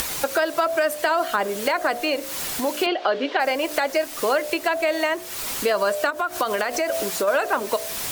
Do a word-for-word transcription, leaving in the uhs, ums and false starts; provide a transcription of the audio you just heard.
प्रकल्प प्रस्ताव हारिल्ल्या खातीर मुखेल अधिकाऱ्यांनी ताचेर खर टिका केल्ल्यान वेवस्थापक पंगडाचेर उसळ्ळो सामको।